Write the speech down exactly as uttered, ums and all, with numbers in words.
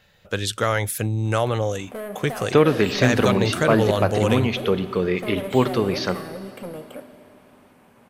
but is growing phenomenally quickly. Director del Centro Municipal de Patrimonio Histórico de El Puerto de San